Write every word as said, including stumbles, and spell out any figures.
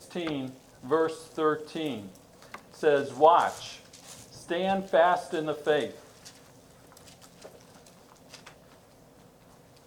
sixteen, verse thirteen says, watch, stand fast in the faith.